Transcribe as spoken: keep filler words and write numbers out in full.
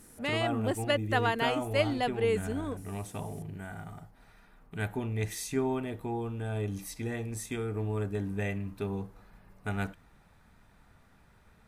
मैं musbet tawanai se लबरेज हूँ. Non lo so, una, una connessione con il silenzio, il rumore del vento, la natura.